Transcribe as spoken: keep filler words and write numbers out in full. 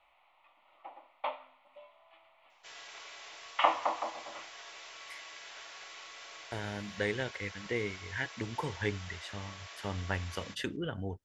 À, đấy là cái vấn đề hát đúng khẩu hình để cho tròn vành dọn chữ là một.